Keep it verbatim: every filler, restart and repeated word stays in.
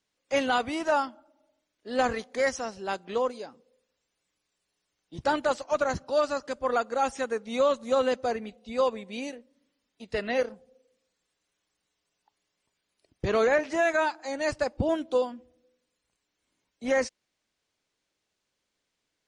en la vida, las riquezas, la gloria y tantas otras cosas que por la gracia de Dios, Dios le permitió vivir y tener. Pero él llega en este punto y es